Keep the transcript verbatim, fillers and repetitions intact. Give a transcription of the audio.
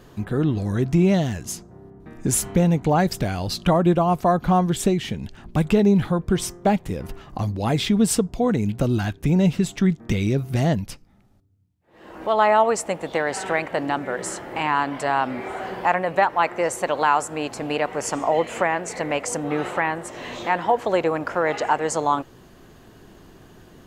Anchor Laura Diaz. Hispanic Lifestyle started off our conversation by getting her perspective on why she was supporting the Latina History Day event. Well, I always think that there is strength in numbers, and um, at an event like this, it allows me to meet up with some old friends, to make some new friends, and hopefully to encourage others along.